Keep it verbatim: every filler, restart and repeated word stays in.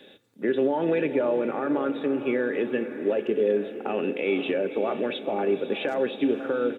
There's a long way to go, and our monsoon here isn't like it is out in Asia. It's a lot more spotty, but the showers do occur